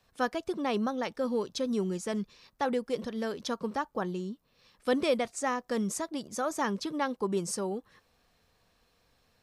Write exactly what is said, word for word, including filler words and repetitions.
và cách thức này mang lại cơ hội cho nhiều người dân, tạo điều kiện thuận lợi cho công tác quản lý. Vấn đề đặt ra cần xác định rõ ràng chức năng của biển số